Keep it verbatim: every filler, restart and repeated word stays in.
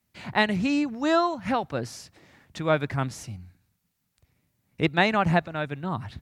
And He will help us to overcome sin. It may not happen overnight,